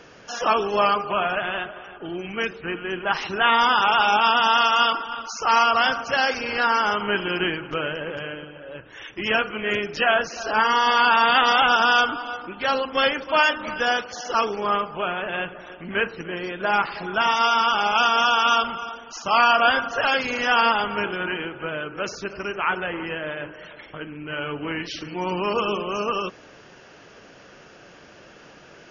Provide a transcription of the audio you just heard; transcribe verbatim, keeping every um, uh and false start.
صوبة ومثل الأحلام صارت أيام الربا يا ابني جسام قلبي فقدك صوبة مثل الأحلام صارت أيام الربا بس ترد علي حنا وشموت